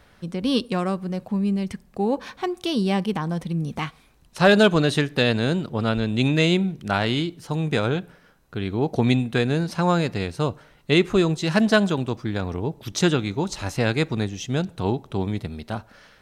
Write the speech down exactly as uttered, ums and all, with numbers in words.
이들이 여러분의 고민을 듣고 함께 이야기 나눠드립니다. 사연을 보내실 때는 원하는 닉네임, 나이, 성별, 그리고 고민되는 상황에 대해서 에이포 용지 한 장 정도 분량으로 구체적이고 자세하게 보내주시면 더욱 도움이 됩니다.